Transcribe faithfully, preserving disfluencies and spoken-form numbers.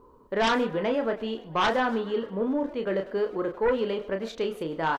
ராணி வினயவதி பாதாமியில் மும்மூர்த்திகளுக்கு ஒரு கோயிலை பிரதிஷ்டை செய்தார்.